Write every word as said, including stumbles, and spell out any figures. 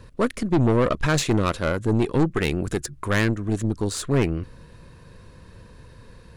What could be more appassionata than the opening with its grand rhythmical swing?